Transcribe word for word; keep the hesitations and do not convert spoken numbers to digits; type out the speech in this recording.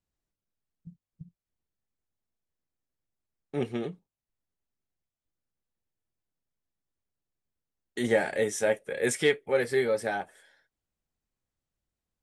Ujú. Y ya, exacto. Es que por eso digo, o sea,